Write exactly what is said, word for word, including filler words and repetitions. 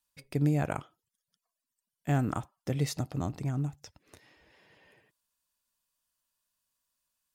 mycket mera än att lyssna på någonting annat.